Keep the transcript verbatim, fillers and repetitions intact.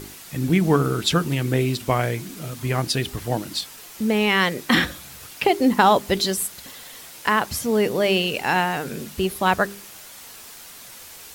And we were certainly amazed by uh, Beyonce's performance. Man, couldn't help but just absolutely um, be flabbergasted.